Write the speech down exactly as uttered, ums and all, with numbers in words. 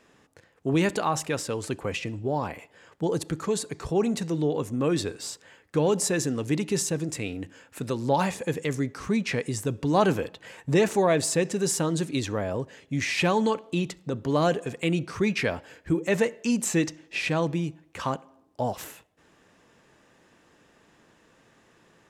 Well, we have to ask ourselves the question, why? Well, it's because according to the law of Moses, God says in Leviticus seventeen, "For the life of every creature is the blood of it. Therefore I have said to the sons of Israel, you shall not eat the blood of any creature. Whoever eats it shall be cut off."